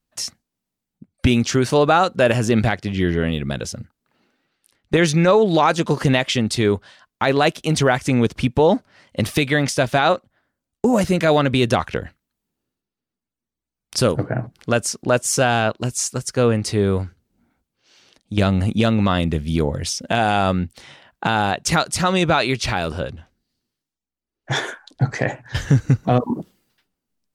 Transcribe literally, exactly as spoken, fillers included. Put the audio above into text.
being truthful about that has impacted your journey to medicine? There's no logical connection to, I like interacting with people and figuring stuff out. Oh, I think I want to be a doctor. So okay. let's let's uh, let's let's go into young young mind of yours. Um, uh, tell tell me about your childhood. Okay. um,